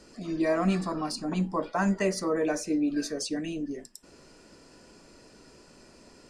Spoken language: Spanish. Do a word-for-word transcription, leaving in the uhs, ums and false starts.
enviaron información importante sobre la civilización india.